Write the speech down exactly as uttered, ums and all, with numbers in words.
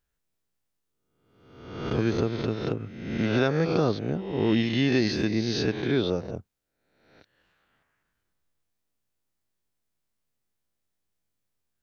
Tabii tabii tabii tabii. İlgilenmek lazım ya. O ilgiyi de istediğini hissettiriyor zaten.